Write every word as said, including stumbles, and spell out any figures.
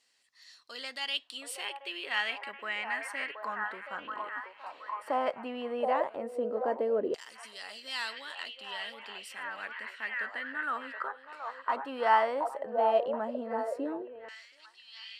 Hoy les daré quince actividades que pueden hacer con tu familia. Se dividirá en cinco categorías: actividades de agua, actividades utilizando artefactos tecnológicos, actividades de imaginación,